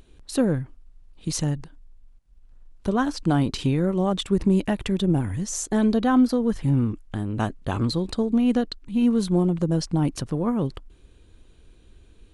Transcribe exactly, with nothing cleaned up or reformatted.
"Sir," he said, "the last knight here lodged with me Ector de Maris, and a damsel with him, and that damsel told me that he was one of the best knights of the world."